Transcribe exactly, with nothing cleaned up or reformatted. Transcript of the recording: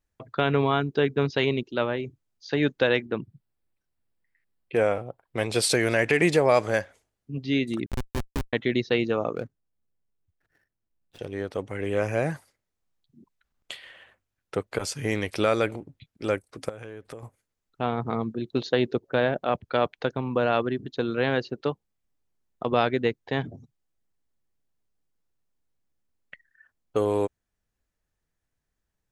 आपका अनुमान तो एकदम सही निकला भाई। सही उत्तर है एकदम। क्या मैनचेस्टर यूनाइटेड ही जवाब है? जी जी, यूनाइटेड ही सही जवाब है। चलिए तो बढ़िया है। तुक्का सही निकला लग लगता है ये तो। हाँ हाँ, बिल्कुल सही तुक्का है आपका। अब तक हम बराबरी पे चल रहे हैं वैसे तो। अब आगे देखते हैं। तो